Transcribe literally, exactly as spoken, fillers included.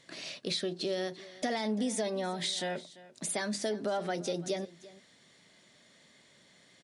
És hogy uh, talán bizonyos uh, szemszögből, vagy egy ilyen